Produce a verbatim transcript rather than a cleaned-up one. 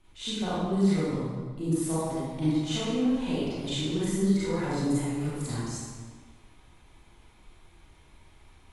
She felt miserable, insulted, and choking with hate as she listened to her husband's heavy footsteps.